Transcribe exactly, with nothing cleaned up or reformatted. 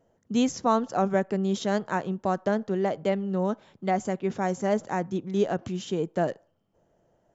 These forms of recognition are important to let them know their sacrifices are deeply appreciated.